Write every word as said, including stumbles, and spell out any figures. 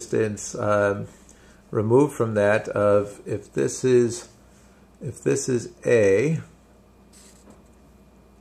distance um, removed from that of if this is if this is A,